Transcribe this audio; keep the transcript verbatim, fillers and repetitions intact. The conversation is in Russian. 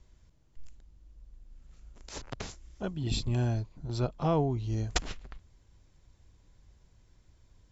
объясняет за ауе